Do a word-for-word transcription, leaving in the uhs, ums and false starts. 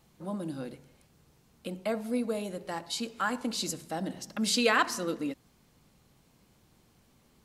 womanhood in every way that that she, I think she's a feminist. I mean, she absolutely is.